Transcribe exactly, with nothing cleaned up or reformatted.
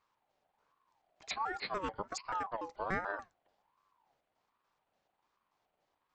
Почему человеку поставили больно?